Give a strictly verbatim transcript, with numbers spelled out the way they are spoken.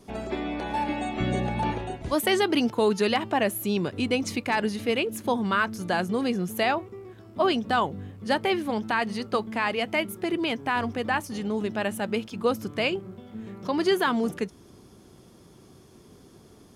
Você já brincou de olhar para cima e identificar os diferentes formatos das nuvens no céu? Ou então, já teve vontade de tocar e até de experimentar um pedaço de nuvem para saber que gosto tem? Como diz a música